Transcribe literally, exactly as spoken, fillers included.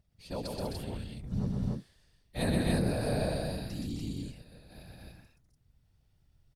geldvervolging. En, en uh, die, uh,